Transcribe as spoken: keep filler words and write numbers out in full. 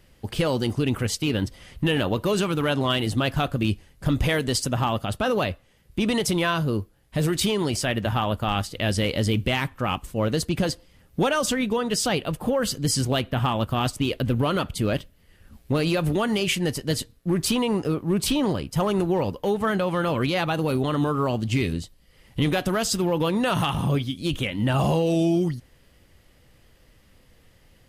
killed, including Chris Stevens. No, no, no. What goes over the red line is Mike Huckabee compared this to the Holocaust. By the way, Bibi Netanyahu has routinely cited the Holocaust as a as a backdrop for this, because what else are you going to cite? Of course, this is like the Holocaust, the the run-up to it. Well, you have one nation that's that's routining, uh, routinely telling the world over and over and over, yeah, by the way, we want to murder all the Jews. And you've got the rest of the world going, no, you, you can't, no.